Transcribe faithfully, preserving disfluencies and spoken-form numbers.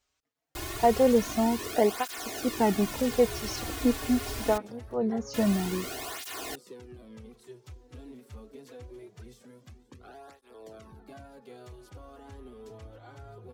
Adolescente, elle participe à des compétitions hippiques d'un niveau national.